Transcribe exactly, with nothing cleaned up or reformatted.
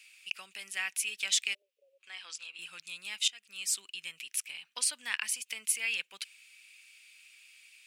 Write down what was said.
Kompenzácie ťažkého zdravotného znevýhodnenia však nie sú identické. Osobná asistencia je pod